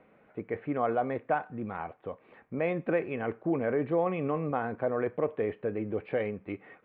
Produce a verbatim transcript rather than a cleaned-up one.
che fino alla metà di marzo, mentre in alcune regioni non mancano le proteste dei docenti,